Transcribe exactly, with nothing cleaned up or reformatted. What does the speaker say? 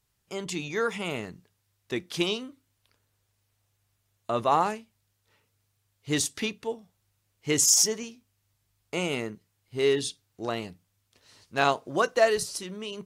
into your hand the king of Ai, his people, his city, and his land. Now, what that is to mean